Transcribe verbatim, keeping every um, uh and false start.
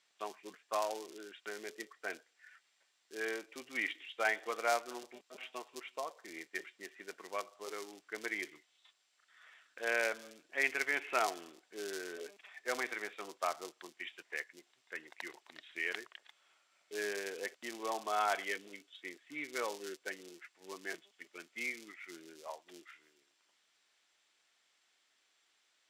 produção florestal extremamente importante. Tudo isto está enquadrado num plano de gestão florestal que em tempos tinha sido aprovado para o Camarido. A intervenção é uma intervenção notável do ponto de vista técnico, tenho que o reconhecer. Aquilo é uma área muito sensível, tem uns povoamentos muito antigos, alguns